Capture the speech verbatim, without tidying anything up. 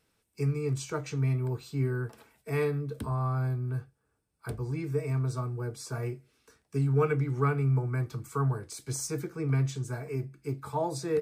in the instruction manual here and on, I believe, the Amazon website, that you want to be running Momentum firmware. It specifically mentions that. It, it calls it